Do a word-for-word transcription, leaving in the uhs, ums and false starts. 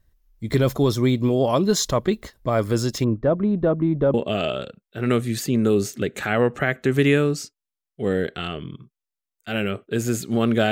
You can, of course, read more on this topic by visiting w w w. Uh, I don't know if you've seen those like chiropractor videos where, um, I don't know, there's this one guy